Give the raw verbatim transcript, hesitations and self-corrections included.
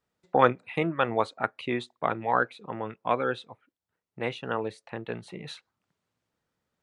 At this point Hyndman was accused by Marx among others of nationalist tendencies.